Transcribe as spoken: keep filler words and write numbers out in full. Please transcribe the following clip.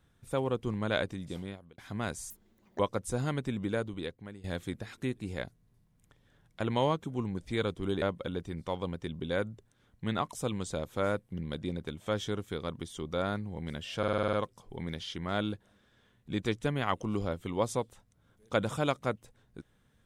ثورة ملأت الجميع بالحماس، وقد ساهمت البلاد بأكملها في تحقيقها. المواكب المثيرة للإعجاب التي انتظمت البلاد من أقصى المسافات من مدينة الفاشر في غرب السودان ومن الشرق ومن الشمال لتجتمع كلها في الوسط، قد خلقت